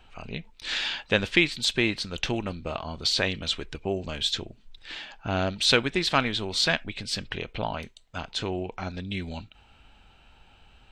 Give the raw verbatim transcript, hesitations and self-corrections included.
value. Then the feeds and speeds and the tool number are the same as with the ball nose tool. Um, so with these values all set, we can simply apply that tool and the new one